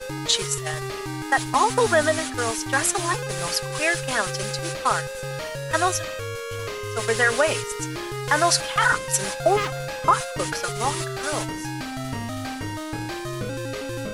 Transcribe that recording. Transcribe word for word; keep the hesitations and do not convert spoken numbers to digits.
She said that all the women and girls dress alike in those queer gowns in two parts, and those over their waists, and those caps and horrible pot hooks of long curls.